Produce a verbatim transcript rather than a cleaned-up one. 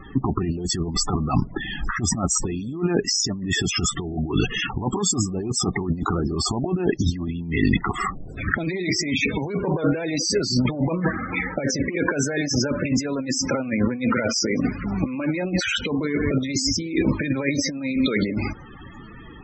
по прилете в Амстердам. шестнадцатого июля семьдесят шестого года. Вопросы задает сотрудник Радио Свобода Юрий Мельников. Андрей Алексеевич, вы попадались с дубом, а теперь оказались за пределами страны в эмиграции. Момент, чтобы подвести предварительные итоги.